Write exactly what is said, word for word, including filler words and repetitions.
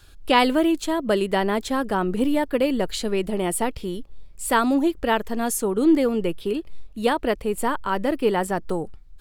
कॅल्व्हरीच्या बलिदानाच्या गांभीर्याकडे लक्ष वेधण्यासाठी सामूहिक प्रार्थना सोडून देऊन देखील या प्रथेचा आदर केला जातो.